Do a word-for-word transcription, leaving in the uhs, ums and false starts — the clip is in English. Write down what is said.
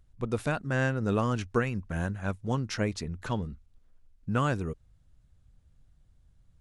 But the fat man and the large-brained man have one trait in common. Neither of